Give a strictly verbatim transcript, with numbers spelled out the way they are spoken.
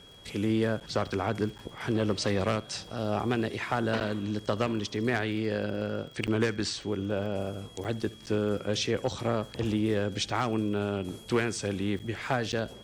داخلية، وزارة العدل، وحنا لهم سيارات. عملنا إحالة للتضامن الاجتماعي في الملابس وعدة أشياء أخرى اللي باش تعاون التوانسة اللي بحاجة